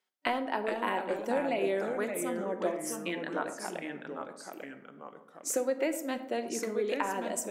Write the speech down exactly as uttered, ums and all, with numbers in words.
And I will and add I will a third add layer with layer some more dots in another color. In another color. So with this method, you so can really add as